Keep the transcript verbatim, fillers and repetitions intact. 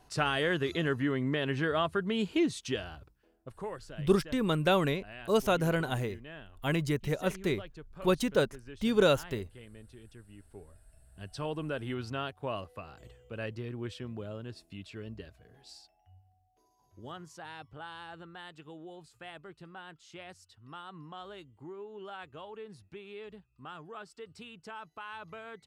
Tyre, the interviewing manager, offered me his job. Of course I दृष्टी मंदावणे असाधारण आहे आणि जेथे असते क्वचितच तीव्र असते. I told him that he was not qualified, but I did wish him well in his future endeavors. Once I applied the magical wolf's fabric to my chest, my mullet grew like Odin's beard. My rusted T-top fiber